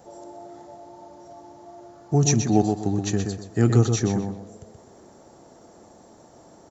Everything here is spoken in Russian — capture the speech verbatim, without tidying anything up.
Очень плохо получается и огорчен.